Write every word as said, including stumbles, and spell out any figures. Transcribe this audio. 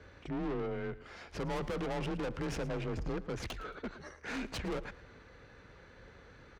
Lui, euh, ça m'aurait pas dérangé de l'appeler Sa Majesté, parce que, tu vois...